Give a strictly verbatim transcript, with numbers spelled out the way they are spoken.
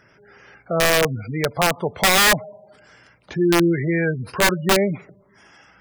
of the Apostle Paul to his protege,